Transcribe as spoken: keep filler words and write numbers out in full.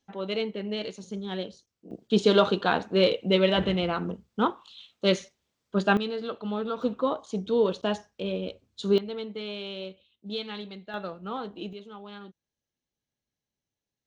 poder entender esas señales fisiológicas de, de verdad tener hambre, ¿no? Entonces, pues también es lo, como es lógico, si tú estás eh, suficientemente bien alimentado, ¿no? Y tienes una buena nutrición,